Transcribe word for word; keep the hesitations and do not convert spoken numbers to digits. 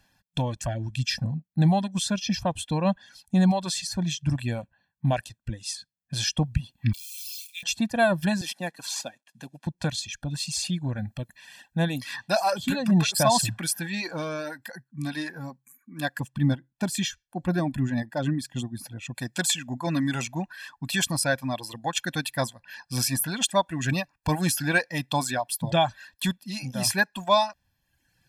То, това е логично. Не мога да го сърчиш в App Store и не мога да си свалиш другия Marketplace. Защо би? Че ти трябва да влезеш в някакъв сайт, да го потърсиш, па да си сигурен. Пък, нали, да, а, хиляди неща само са. Си представи а, нали, а, някакъв пример. Търсиш определено приложение, кажем, искаш да го инсталираш. Окей, търсиш Google, намираш го, отиваш на сайта на разработчика и той ти казва, за да си инсталираш това приложение, първо инсталирай ей този App Store. Да. Ти, и, да. и след това